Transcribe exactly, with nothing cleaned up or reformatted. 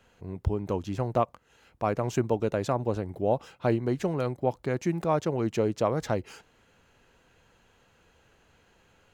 判導致衝突。拜登宣佈嘅第三個成果係美中兩國嘅專家將會聚集一齊。